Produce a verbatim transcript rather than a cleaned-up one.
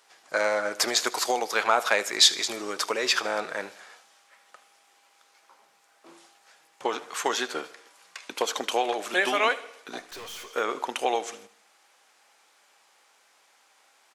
Uh, tenminste, de controle op rechtmatigheid is, is nu door het college gedaan. En... Voorzitter, het was controle over de doel. Het was uh, controle over de